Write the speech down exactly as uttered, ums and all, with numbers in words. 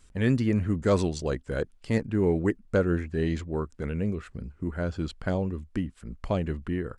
An Indian who guzzles like that can't do a whit better day's work than an Englishman who has his pound of beef and pint of beer.